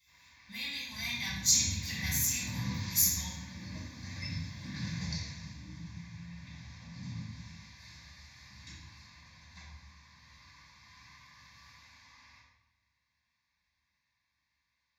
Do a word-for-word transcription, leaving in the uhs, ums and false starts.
Mimi huenda mjini kila siku isipo.